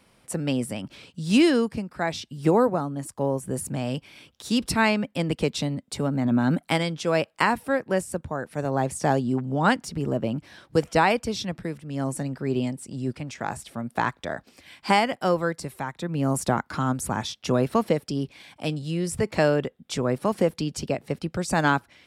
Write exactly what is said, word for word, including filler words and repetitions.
It's amazing. You can crush your wellness goals this May, keep time in the kitchen to a minimum, and enjoy effortless support for the lifestyle you want to be living with dietitian-approved meals and ingredients you can trust from Factor. Head over to factormeals.com slash joyful50 and use the code joyful fifty to get fifty percent off